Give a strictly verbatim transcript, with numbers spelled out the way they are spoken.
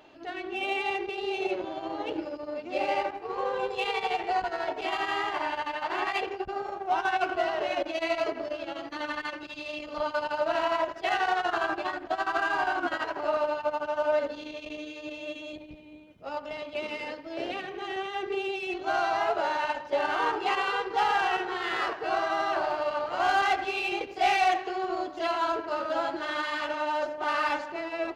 To nie miłuj, dziewku, niegodziajku, oj, gdyby nie był na miłować, ciągle doma chodzi. Gdyby ja na miłować, ciągle doma chodzi, cetu ciągle na rozpaczkę.